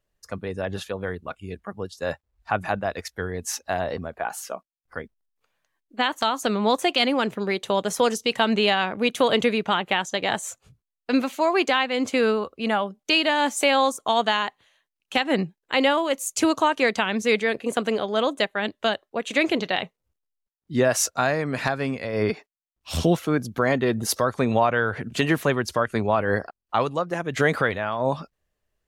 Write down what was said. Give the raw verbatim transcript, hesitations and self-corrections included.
companies. I just feel very lucky and privileged to have had that experience uh, in my past. So great. That's awesome. And we'll take anyone from Retool. This will just become the uh, Retool interview podcast, I guess. And before we dive into, you know, data, sales, all that, Kevin, I know it's two o'clock your time, so you're drinking something a little different, but what you drinking today? Yes, I'm having a Whole Foods branded sparkling water, ginger flavored sparkling water. I would love to have a drink right now.